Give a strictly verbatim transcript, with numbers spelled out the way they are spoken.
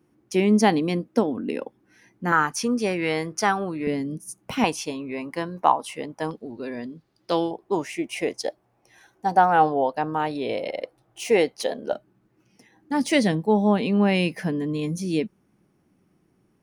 捷运站里面逗留。那清洁员、站务员、派遣员跟保全等五个人都陆续确诊。那当然我干妈也确诊了。那确诊过后，因为可能年纪也